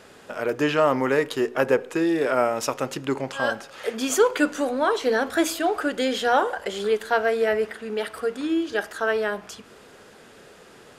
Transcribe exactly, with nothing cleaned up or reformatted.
Elle a déjà un mollet qui est adapté à un certain type de contraintes. Euh, disons que pour moi, j'ai l'impression que déjà, je l'ai travaillé avec lui mercredi, je l'ai retravaillé un petit